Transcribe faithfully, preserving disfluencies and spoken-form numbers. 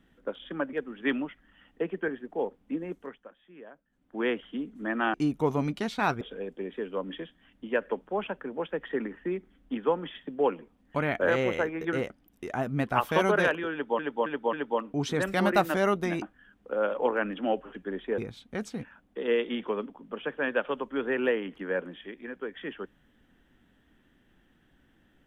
Τα συστήματα για τους Δήμους έχει το οριστικό. Είναι η προστασία που έχει με ένα... οι οικοδομικές άδειες υπηρεσίες δόμησης για το πώς ακριβώς θα εξελιχθεί η δόμηση στην πόλη. Ωραία. Ε, πώς θα γίνει... ε, ε, μεταφέρονται... Αυτό το εργαλείο λοιπόν, λοιπόν, λοιπόν, λοιπόν ουσιαστικά μεταφέρονται... Να... Ε, οργανισμό όπως η υπηρεσία. Yes. Έτσι. Ε, η οικοδομ... Προσέξτε να δείτε, αυτό το οποίο δεν λέει η κυβέρνηση είναι το εξής.